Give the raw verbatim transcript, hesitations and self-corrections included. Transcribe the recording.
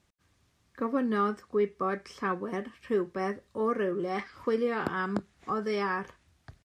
Gofynnodd gwybod llawer rhywbeth o rywle, chwilio am oddi ar.